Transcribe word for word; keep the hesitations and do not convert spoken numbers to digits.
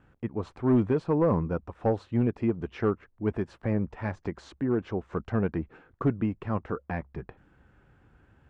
It was through this alone that the false unity of the church, with its fantastic spiritual fraternity, could be counteracted.